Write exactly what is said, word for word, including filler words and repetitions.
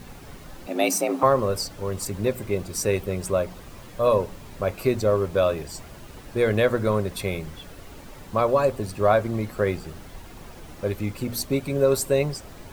It may seem harmless or insignificant to say things like, "Oh, my kids are rebellious. They are never going to change. My wife is driving me crazy." But if you keep speaking those things,